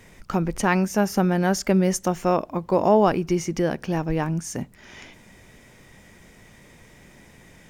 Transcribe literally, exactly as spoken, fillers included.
kompetencer, som man også skal mestre for at gå over i decideret clairvoyance.